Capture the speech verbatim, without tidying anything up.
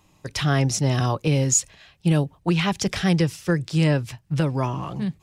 times now is, you know, we have to kind of forgive the wrong. Mm.